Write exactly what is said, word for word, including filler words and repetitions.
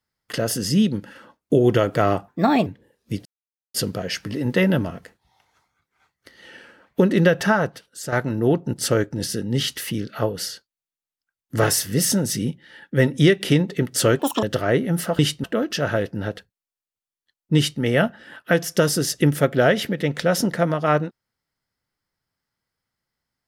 Klasse sieben oder gar neun, wie zum Beispiel in Dänemark. Und in der Tat sagen Notenzeugnisse nicht viel aus. Was wissen Sie, wenn Ihr Kind im Zeugnis eine drei im Fach nicht Deutsch erhalten hat? Nicht mehr, als dass es im Vergleich mit den Klassenkameraden